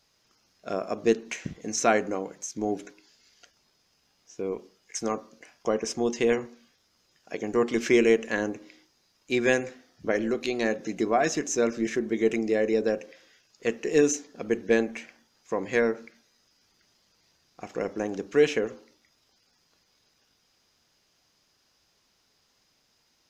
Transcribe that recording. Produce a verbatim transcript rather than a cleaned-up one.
uh, a bit inside now. It's moved, so it's not quite smooth here. I can totally feel it, and even by looking at the device itself, you should be getting the idea that it is a bit bent from here after applying the pressure.